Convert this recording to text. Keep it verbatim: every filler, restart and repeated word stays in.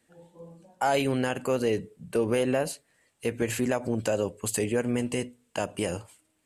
Hay un arco de dovelas de perfil apuntado, posteriormente tapiado.